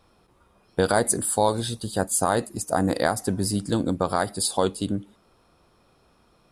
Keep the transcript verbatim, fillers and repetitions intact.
Bereits in vorgeschichtlicher Zeit ist eine erste Besiedlung im Bereich des heutigen